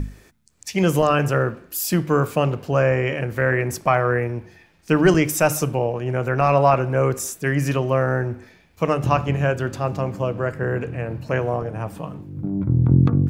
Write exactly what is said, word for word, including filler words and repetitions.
Tina's lines are super fun to play and very inspiring. They're really accessible. You know, they're not a lot of notes. They're easy to learn. Put on Talking Heads or Tom Tom Club record and play along and have fun.